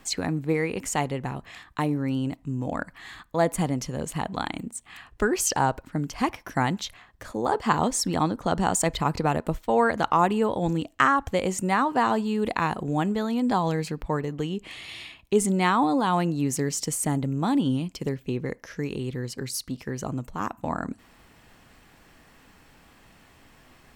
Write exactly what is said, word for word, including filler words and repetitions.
who I'm very excited about, Irene Moore. Let's head into those headlines. First up, from TechCrunch, Clubhouse. We all know Clubhouse. I've talked about it before. The audio-only app that is now valued at one billion dollars reportedly is now allowing users to send money to their favorite creators or speakers on the platform.